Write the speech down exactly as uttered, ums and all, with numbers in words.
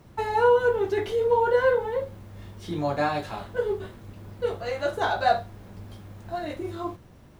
แล้วหนูจะคีโมได้ไหมคีโมได้ครับหนูไปรักษาแบบอะไรที่เขา